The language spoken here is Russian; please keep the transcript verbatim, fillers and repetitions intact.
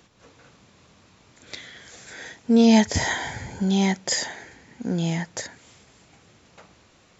нет нет нет